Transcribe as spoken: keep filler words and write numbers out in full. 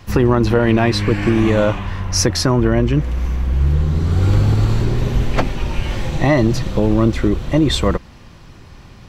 It runs very nice with the uh, six-cylinder engine, and it will run through any sort of